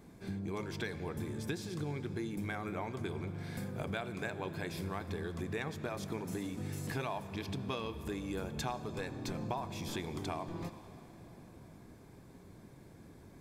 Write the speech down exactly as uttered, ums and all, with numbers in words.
You'll understand what it is. This is going to be mounted on the building, about in that location right there. The downspout's going to be cut off just above the uh, top of that uh, box you see on the top.